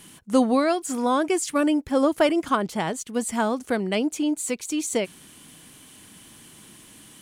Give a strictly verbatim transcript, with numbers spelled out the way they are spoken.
The world's longest-running pillow fighting contest was held from nineteen sixty-six